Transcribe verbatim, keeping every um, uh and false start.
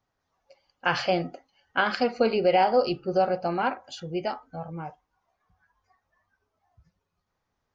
Agent: Ángel fue liberado y pudo retomar su vida normal.